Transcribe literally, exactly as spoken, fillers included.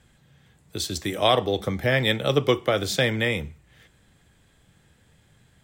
This is the Audible companion of the book by the same name.